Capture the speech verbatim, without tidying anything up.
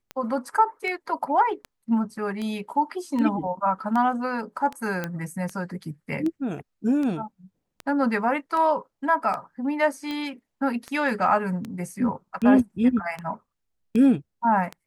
こうどっちかっていうと、怖い気持ちより、好奇心のうん、方が必ず勝つんですね、そういう時って。うん、うん、なので、割と、なんか、踏み出しの勢いがあるんですうん、よ。うん、新しい世界の。うん、はい。